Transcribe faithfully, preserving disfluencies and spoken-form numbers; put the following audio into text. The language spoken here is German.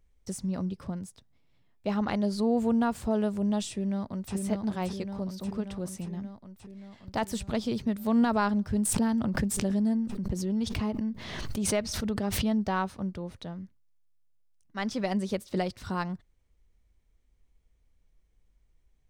es mir um die Kunst. Wir haben eine so wundervolle, wunderschöne und facettenreiche Kunst- und Kulturszene. Dazu spreche ich mit wunderbaren Künstlern und Künstlerinnen und Persönlichkeiten, die ich selbst fotografieren darf und durfte. Manche werden sich jetzt vielleicht fragen,